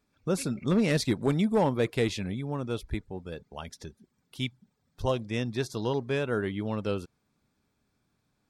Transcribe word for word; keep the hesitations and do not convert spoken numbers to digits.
Listen, let me ask you, when you go on vacation, are you one of those people that likes to keep plugged in just a little bit, or are you one of those